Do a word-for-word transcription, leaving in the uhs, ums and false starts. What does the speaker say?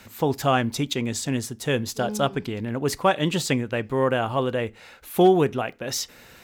full-time teaching as soon as the term starts mm. up again. And it was quite interesting that they brought our holiday forward like this.